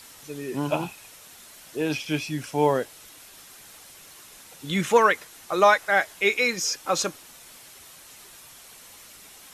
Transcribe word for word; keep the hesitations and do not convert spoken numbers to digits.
Mm-hmm. uh, it's just euphoric. Euphoric. I like that. It is. I suppose.